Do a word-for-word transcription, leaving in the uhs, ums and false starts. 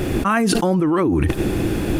Eyes on the road.